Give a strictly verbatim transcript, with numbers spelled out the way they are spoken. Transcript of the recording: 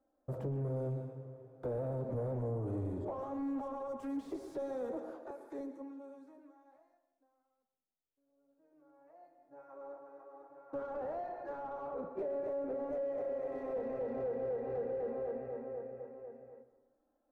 After my bad memories, one more drink, she said. I think I'm losing my head now. Losing my head now. My head now again.